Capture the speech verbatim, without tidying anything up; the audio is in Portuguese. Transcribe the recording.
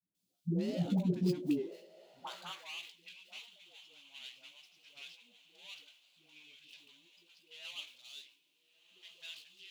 Né, aconteceu o quê? Mataram a árvore que ela estava morta, mas a nossa cidade morre, e ela vai, e acha que